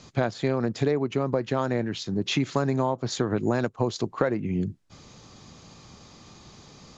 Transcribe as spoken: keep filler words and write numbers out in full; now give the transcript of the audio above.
Passione, and today we're joined by John Anderson, the Chief Lending Officer of Atlanta Postal Credit Union.